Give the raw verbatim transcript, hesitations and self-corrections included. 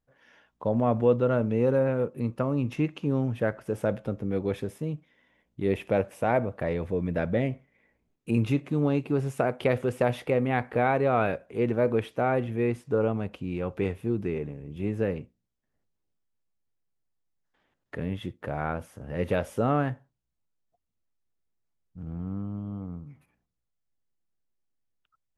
Como uma boa dorameira, então indique um, já que você sabe tanto o meu gosto assim, e eu espero que saiba, que aí eu vou me dar bem. Indique um aí que você sabe que você acha que é a minha cara e ó, ele vai gostar de ver esse dorama aqui, é o perfil dele. Diz aí. Cães de caça. É de ação, é? Hum.